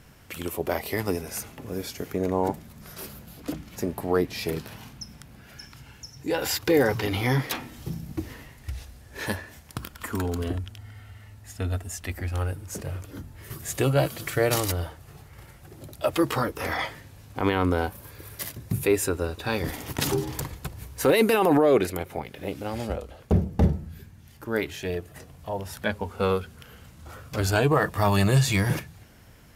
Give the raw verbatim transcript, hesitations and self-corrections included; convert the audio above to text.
Beautiful back here. Look at this. Leather stripping and all. It's in great shape. We got a spare up in here. Cool, man. Still got the stickers on it and stuff. Still got the tread on the upper part there. I mean on the face of the tire. So it ain't been on the road is my point. It ain't been on the road. Great shape. All the speckle coat. Or Zybark probably in this year.